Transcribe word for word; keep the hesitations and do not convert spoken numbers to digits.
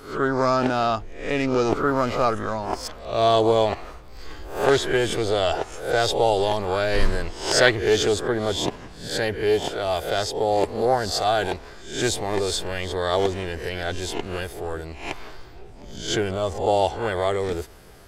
three-run uh, inning with a three-run shot of your own? Uh, well, first pitch was a fastball a long way, and then second pitch was pretty much the same pitch, uh, fastball more inside, and just one of those swings where I wasn't even thinking, I just went for it, and sure enough, the ball went right over the